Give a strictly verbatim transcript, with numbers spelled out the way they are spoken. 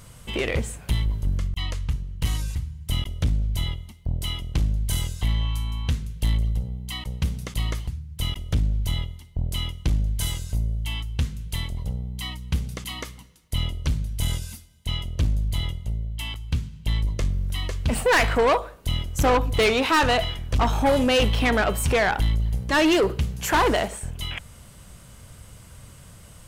theaters. Isn't that cool? So there you have it, a homemade camera obscura. Now you, try this.